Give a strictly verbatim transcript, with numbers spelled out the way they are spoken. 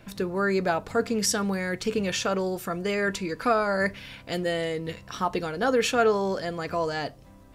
have to worry about parking somewhere, taking a shuttle from there to your car, and then hopping on another shuttle, and like all that